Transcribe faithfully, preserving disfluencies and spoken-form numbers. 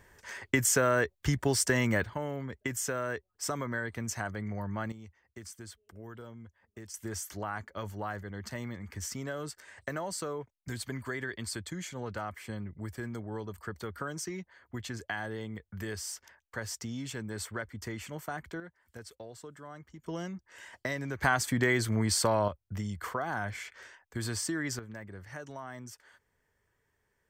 It's uh people staying at home. It's uh some Americans having more money. It's this boredom. It's this lack of live entertainment and casinos. And also, there's been greater institutional adoption within the world of cryptocurrency, which is adding this prestige and this reputational factor that's also drawing people in. And in the past few days, when we saw the crash, there's a series of negative headlines.